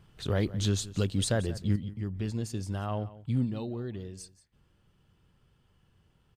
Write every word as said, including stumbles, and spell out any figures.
right? Just like you said, it's your your business is now, you know where it is.